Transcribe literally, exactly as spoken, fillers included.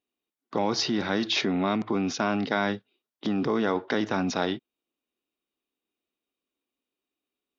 嗰次喺荃灣半山街見到有雞蛋仔